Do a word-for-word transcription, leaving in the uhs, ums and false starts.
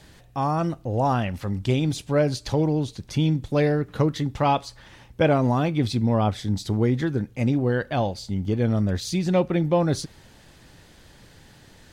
Online, from game spreads, totals, to team player, coaching props, BetOnline gives you more options to wager than anywhere else. You can get in on their season opening bonus.